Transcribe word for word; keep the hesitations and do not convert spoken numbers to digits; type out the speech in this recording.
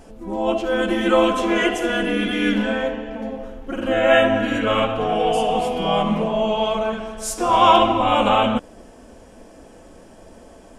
Voce di dolcezza e di diletto, prendi la tosto amore, stampa la